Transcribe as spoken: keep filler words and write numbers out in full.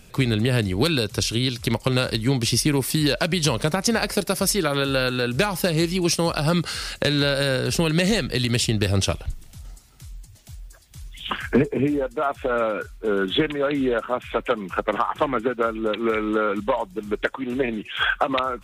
التكوين المهني ولا التشغيل كما قلنا اليوم باش يصيروا في أبيجان. كان تعطينا أكثر تفاصيل على البعثة هذه وشنو أهم شنو المهام اللي ماشيين بها إن شاء الله؟ هي بعثة جامعية خاصة خاطرها فما زاد البعد التكوين المهني، أما